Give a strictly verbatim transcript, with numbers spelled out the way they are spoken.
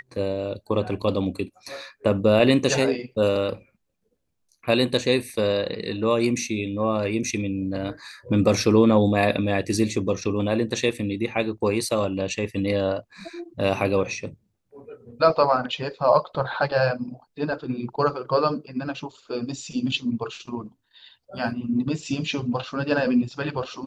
آه، كرة القدم وكده. طب هل انت دي شايف حقيقة. آه، هل انت شايف آه، اللي هو يمشي ان هو يمشي من آه، من برشلونة وما ما يعتزلش في برشلونة؟ هل انت شايف ان دي حاجة كويسة ولا شايف ان هي آه، حاجة وحشة؟ لا طبعا انا شايفها اكتر حاجه محزنه في الكره في القدم ان انا اشوف ميسي مشي من برشلونه. يعني ان ميسي يمشي من برشلونه دي، انا بالنسبه لي برشلونه